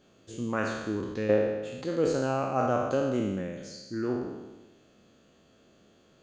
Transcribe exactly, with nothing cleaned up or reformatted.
sunt mai scurte și trebuie să ne adaptăm din mers.